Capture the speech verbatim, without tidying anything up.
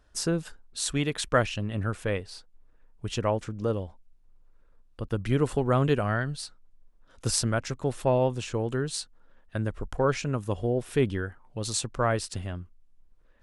pensive, sweet expression in her face, which had altered little. But the beautiful rounded arms, the symmetrical fall of the shoulders, and the proportion of the whole figure was a surprise to him.